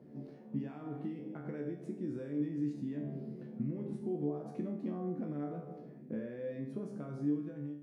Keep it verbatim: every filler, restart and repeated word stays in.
de algo que, acredite se quiser, ainda existia muitos povoados que não tinham água encanada é, em suas casas, e hoje a gente